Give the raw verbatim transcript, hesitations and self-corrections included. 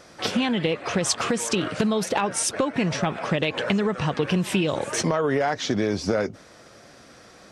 Candidate Chris Christie, the most outspoken Trump critic in the Republican field. My reaction is that